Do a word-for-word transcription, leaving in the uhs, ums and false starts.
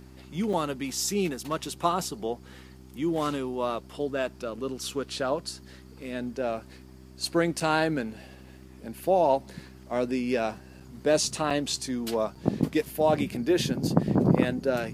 You want to be seen as much as possible. You want to uh, pull that uh, little switch out, and uh, springtime and and fall are the uh, best times to uh, get foggy conditions, and uh,